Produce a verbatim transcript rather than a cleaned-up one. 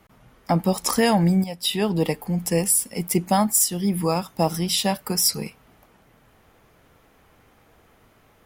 Un portrait en miniature de la comtesse était peinte sur ivoire par Richard Cosway.